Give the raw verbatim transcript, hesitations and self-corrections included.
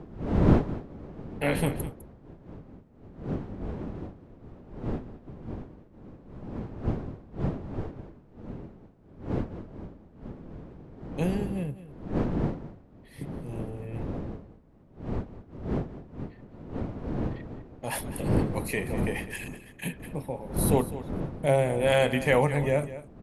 เออเอออ่ะโอเคโอเคโอ้โหสุดเออเออดีเทลค่อนข้างเยอะ